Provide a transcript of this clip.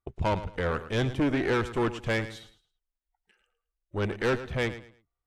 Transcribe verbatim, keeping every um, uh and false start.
will pump air into the air storage tanks. When air tank